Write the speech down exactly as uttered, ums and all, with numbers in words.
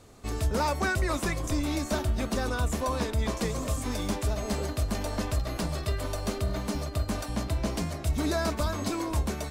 Love when music tease, you can ask for anything sweeter. You hear banjo,